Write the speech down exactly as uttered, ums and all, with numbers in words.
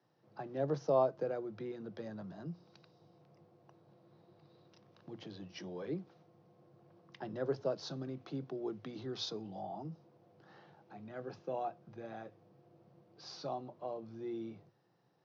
I never thought that I would be in the Band of Men, which is a joy. I never thought so many people would be here so long. I never thought that some of the